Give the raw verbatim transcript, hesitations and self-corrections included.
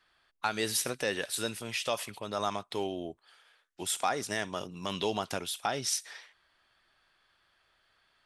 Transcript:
A mesma estratégia. A Suzanne von Richthofen, quando ela matou os pais, né? ma- Mandou matar os pais.